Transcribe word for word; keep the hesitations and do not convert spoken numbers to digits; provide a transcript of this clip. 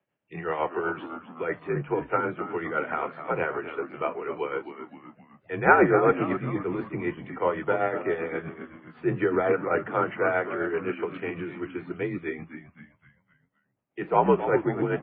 in your offers like ten, twelve times before you got a house. On average, that's about what it was. And now you're lucky if you get the listing agent to call you back and send you a ratified contract or initial changes, which is amazing. It's almost like we went